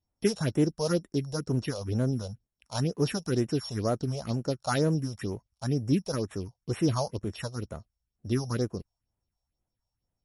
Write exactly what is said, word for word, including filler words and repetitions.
ते खातीर परत एकदा तुमचे अभिनंदन आनी अशो तरेच्यो सेवा तुमी आमकां कायम दिवच्यो आनी दीत रावच्यो अशी हांव अपेक्षा करतां. देव बरें करूं.